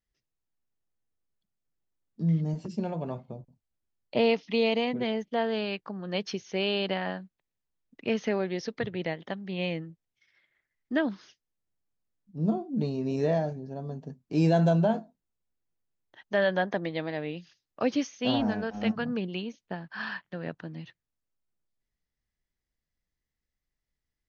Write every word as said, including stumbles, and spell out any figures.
Mm, ese sí no lo conozco. Eh, Frieren es la de como una hechicera, que se volvió súper viral también. No, No, ni, ni idea, sinceramente. ¿Y Dan Dan Dan? Dan Dan Dan también ya me la vi. Oye, sí, no lo tengo en Ah, mi lista. Ah, lo voy a poner.